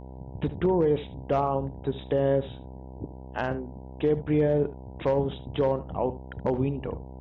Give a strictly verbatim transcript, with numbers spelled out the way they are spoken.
The two race down the stairs and Gabrielle throws John out a window.